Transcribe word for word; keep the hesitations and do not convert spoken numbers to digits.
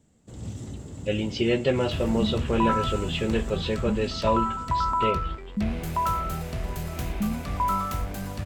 El incidente más famoso fue la resolución del Consejo de Sault Ste.